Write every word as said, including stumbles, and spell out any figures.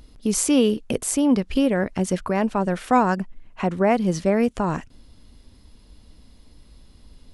You see, it seemed to Peter as if Grandfather Frog had read his very thought.